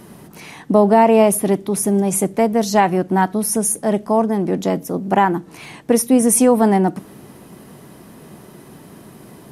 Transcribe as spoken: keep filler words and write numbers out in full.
България е сред осемнайсетте държави от НАТО с рекорден бюджет за отбрана. Предстои засилване на